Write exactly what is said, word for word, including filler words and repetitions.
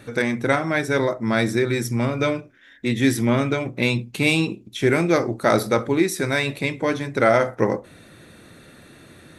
Tentar entrar, mas, ela, mas eles mandam e desmandam em quem, tirando a- o caso da polícia, né, em quem pode entrar,